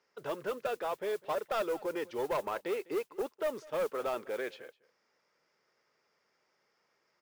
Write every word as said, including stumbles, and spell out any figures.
ધમધમતા cafe ફરતા લોકોને જોવા માટે એક ઉત્તમ સ્થળ પ્રદાન કરે છે.